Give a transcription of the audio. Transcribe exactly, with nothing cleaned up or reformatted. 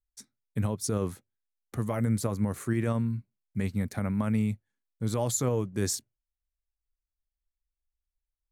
in hopes of providing themselves more freedom, making a ton of money. There's also this